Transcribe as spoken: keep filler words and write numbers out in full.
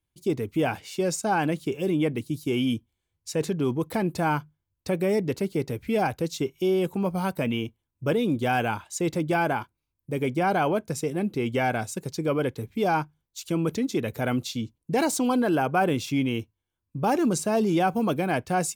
kike tafiya, shi yasa nake irin yadda kike yi. Sai ta dubi kanta, ta ga yadda take tafiya ta ce, eh kuma fa haka ne, bari in gyara. Sai ta gyara. Daga gyarawarta sai ɗanta ya gyara, suka ci gaba da tafiya cikin mutunci da karamci. Darasin wannan labarin shine, ba da misali ya fi magana tasiri.